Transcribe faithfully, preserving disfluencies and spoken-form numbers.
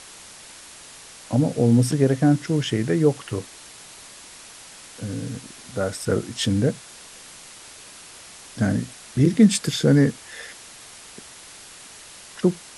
Ama olması gereken çoğu şey de yoktu e, dersler içinde. Yani ilginçtir. Hani çok